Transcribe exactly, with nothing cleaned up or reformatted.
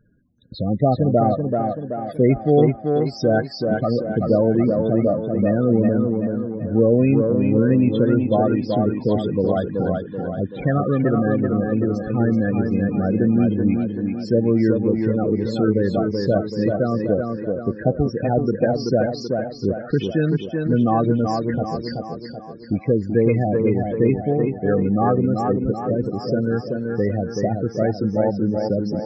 So I'm talking so about, talking about faithful, faithful sex, sex, I'm talking about fidelity, I'm talking about man and woman, growing and learning each other's bodies through the course of a lifetime. I cannot remember the magazine, I think it was Time magazine, it might have been Newsweek, several years ago came out with a survey about sex. They found that the couples that had the best sex were Christian, monogamous couples, because they had, they were faithful, they were monogamous, they put Christ at the center, they had sacrifice involved in the sex.